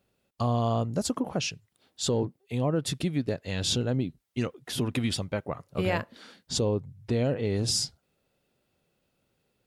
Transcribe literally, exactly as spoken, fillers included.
Um, that's a good question. So in order to give you that answer, let me, you know, sort of give you some background. Okay. Yeah. So there is